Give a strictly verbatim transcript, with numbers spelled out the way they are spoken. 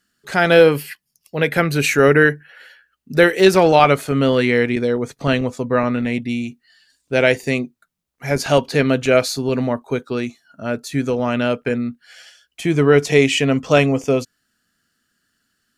kind of, when it comes to Schroeder, there is a lot of familiarity there with playing with LeBron and A D that I think has helped him adjust a little more quickly uh, to the lineup and to the rotation and playing with those.